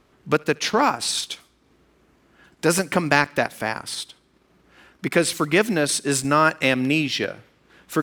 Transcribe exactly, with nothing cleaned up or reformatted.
But the trust doesn't come back that fast, because forgiveness is not amnesia.